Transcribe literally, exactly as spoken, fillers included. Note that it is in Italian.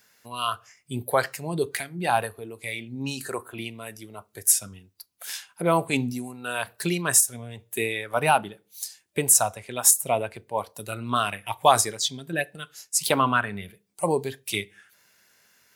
a in qualche modo cambiare quello che è il microclima di un appezzamento. Abbiamo quindi un clima estremamente variabile. Pensate che la strada che porta dal mare a quasi la cima dell'Etna si chiama Mare Neve, proprio perché